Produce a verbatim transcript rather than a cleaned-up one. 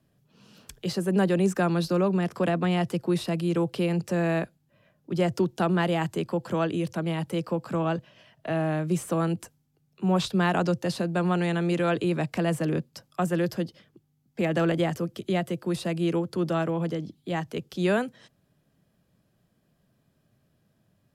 És ez egy nagyon izgalmas dolog, mert korábban játékújságíróként ugye tudtam már játékokról, írtam játékokról, viszont most már adott esetben van olyan, amiről évekkel ezelőtt, azelőtt, hogy például egy játék, játékújságíró tud arról, hogy egy játék kijön,